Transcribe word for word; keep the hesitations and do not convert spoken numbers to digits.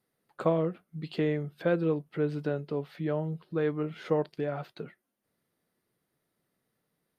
Carr became federal president of Young Labor shortly after.